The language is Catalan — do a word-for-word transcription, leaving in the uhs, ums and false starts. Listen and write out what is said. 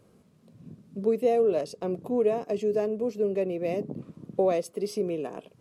Buideu-les amb cura ajudant-vos d'un ganivet o estri similar.